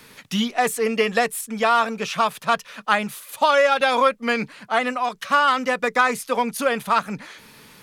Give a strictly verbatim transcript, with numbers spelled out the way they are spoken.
die es in den letzten Jahren geschafft hat, ein Feuer der Rhythmen, einen Orkan der Begeisterung zu entfachen.